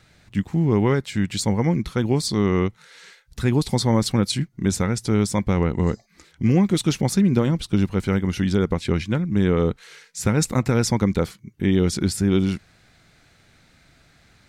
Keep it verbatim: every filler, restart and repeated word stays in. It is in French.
Du coup, euh, ouais, tu, tu sens vraiment une très grosse, euh, très grosse transformation là-dessus, mais ça reste euh, sympa, ouais, ouais, ouais. Moins que ce que je pensais, mine de rien, parce que j'ai préféré, comme je te disais, la partie originale, mais euh, ça reste intéressant comme taf. Et euh, c'est, c'est, je...